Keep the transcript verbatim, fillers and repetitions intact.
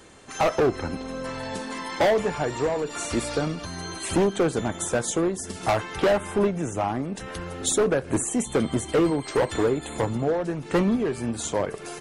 are opened. All the hydraulic system, filters and accessories are carefully designed so that the system is able to operate for more than ten years in the soil.